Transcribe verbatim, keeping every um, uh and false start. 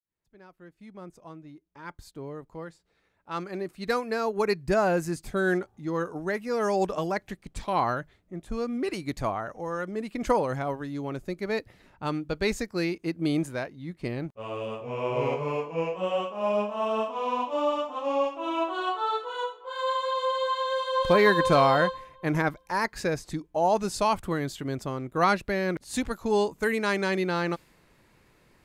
It's been out for a few months on the App Store, of course. Um, and if you don't know, what it does is turn your regular old electric guitar into a MIDI guitar or a MIDI controller, however you want to think of it. Um, but basically, it means that you can play your guitar and have access to all the software instruments on GarageBand. Super cool, thirty-nine ninety-nine.